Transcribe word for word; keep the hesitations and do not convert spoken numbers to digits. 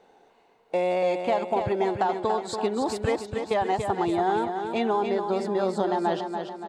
É, quero cumprimentar todos que nos prestigiam nesta manhã, em nome dos meus homenageados.